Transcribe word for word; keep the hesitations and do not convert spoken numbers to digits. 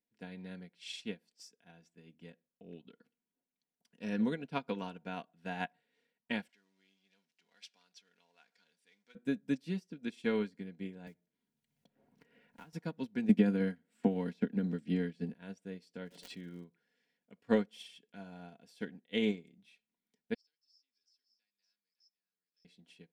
dynamic shifts as they get older. And we're going to talk a lot about that after we, you know, do our sponsor and all that kind of thing. But the, the gist of the show is going to be like, as a couple's been together for a certain number of years, and as they start to approach uh, a certain age, they start to see that certain dynamics in the relationship